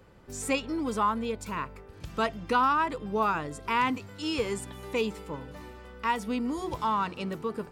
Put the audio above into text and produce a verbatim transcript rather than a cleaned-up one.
Satan was on the attack, but God was and is faithful. As we move on in the book of